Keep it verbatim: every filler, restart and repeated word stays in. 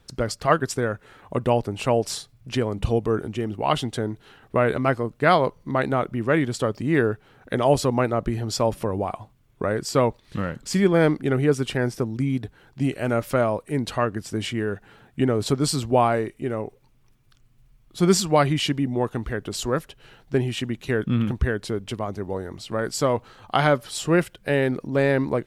His best targets there are Dalton Schultz, Jalen Tolbert, and James Washington, right? And Michael Gallup might not be ready to start the year and also might not be himself for a while, right? So right. CeeDee Lamb, you know, he has the chance to lead the N F L in targets this year, you know, so this is why, you know, so this is why he should be more compared to Swift than he should be cared, mm-hmm. compared to Javonte Williams, right? So I have Swift and Lamb like